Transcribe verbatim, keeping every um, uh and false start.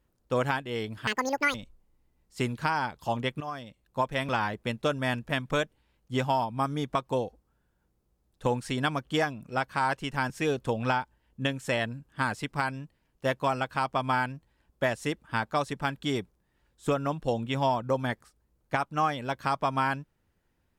ตัวทานเองหากก็มีลูกน้อยสินค้าของเด็กน้อยก็แพงหลายเป็นต้นแมนแพมเพิร์สยี่ห้อมัมมี่ปะโกถุงสีน้ำมะเกี้ยงราคาที่ทานซื้อถุงละ หนึ่งแสนห้าสิบพัน แต่ก่อนราคาประมาณแปดสิบหาเก้าสิบพันกีบส่วนนมผงยี่ห้อโดแม็กซ์กับน้อยราคาประมาณ